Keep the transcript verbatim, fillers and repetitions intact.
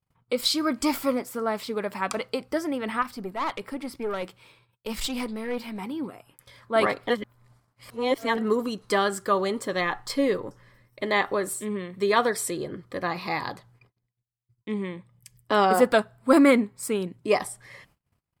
if she were different, it's the life she would have had. But it doesn't even have to be that. It could just be like, if she had married him anyway. Like, right. And the movie does go into that, too. And that was mm-hmm. the other scene that I had. Mm-hmm. Uh, Is it the women scene? Yes.